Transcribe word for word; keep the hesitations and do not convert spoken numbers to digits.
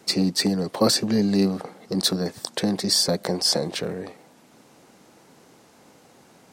eighteen will possibly live into the twenty-second century.